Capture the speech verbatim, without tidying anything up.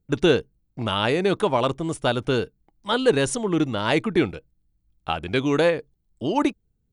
അടുത്ത് നായേനെയൊക്കെ വളർത്തുന്ന സ്ഥലത്ത് നല്ല രസമുള്ളൊരു നായക്കുട്ടിയുണ്ട്. അതിൻ്റെ കൂടെ ഓടി